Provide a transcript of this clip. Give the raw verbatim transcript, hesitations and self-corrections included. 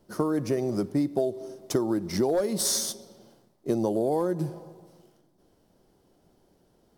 encouraging the people to rejoice in the Lord.